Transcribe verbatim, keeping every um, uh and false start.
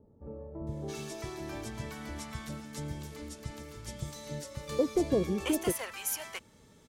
Este servicio, este te... servicio te...